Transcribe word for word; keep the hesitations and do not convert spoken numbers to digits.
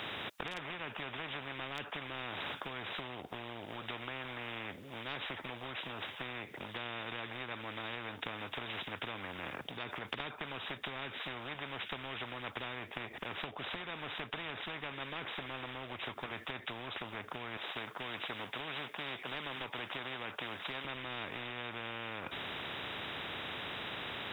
reagirati određenim alatima koje su u, u domeni naših mogućnosti da reagiramo na eventualne tržišne promjene. Dakle, pratimo situaciju, vidimo što možemo napraviti, fokusiramo se prije svega na maksimalno moguću kvalitetu usluge koju, se, koju ćemo pružiti, nemamo pretjerivati u cijenama jer